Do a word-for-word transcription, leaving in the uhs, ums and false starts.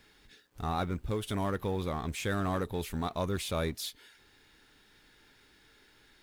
Uh, I've been posting articles. I'm sharing articles from my other sites.